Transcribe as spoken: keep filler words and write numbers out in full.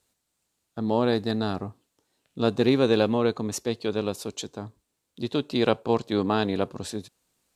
Amore e denaro. La deriva dell'amore come specchio della società. Di tutti i rapporti umani la prostituzione